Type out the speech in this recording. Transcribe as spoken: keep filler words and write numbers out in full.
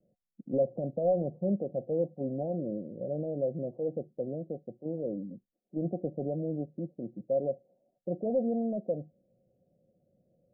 las cantábamos juntos a todo pulmón y era una de las mejores experiencias que tuve y siento que sería muy difícil quitarlas. Recuerdo bien una canción